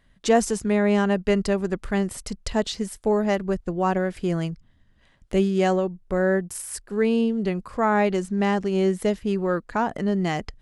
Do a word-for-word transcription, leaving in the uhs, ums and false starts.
just as Mariana bent over the prince to touch his forehead with the water of healing. The yellow bird screamed and cried as madly as if he were caught in a net.